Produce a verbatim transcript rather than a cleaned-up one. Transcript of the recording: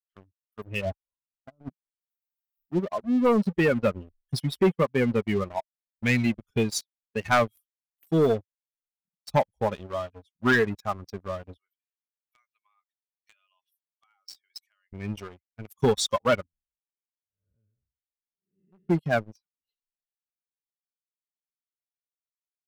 from, from here. Um, we'll, we'll go on to B M W, because we speak about B M W a lot, mainly because they have four top quality riders, really talented riders, with Van der Mark, Gerloff, Baz, who is carrying an injury, and of course Scott Reddam. Weekend.